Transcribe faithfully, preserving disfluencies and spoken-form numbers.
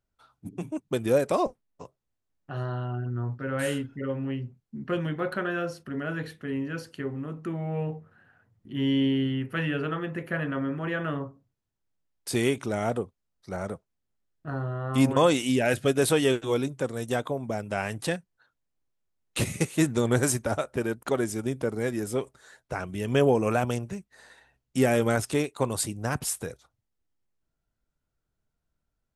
Vendió de todo. Ah, no, pero ahí, pero muy, pues muy bacano las primeras experiencias que uno tuvo y pues ya solamente quedan en la memoria, ¿no? Sí, claro, claro. Ah, Y bueno. no, y, y ya después de eso llegó el internet ya con banda ancha, que no necesitaba tener conexión de internet y eso también me voló la mente. Y además que conocí Napster.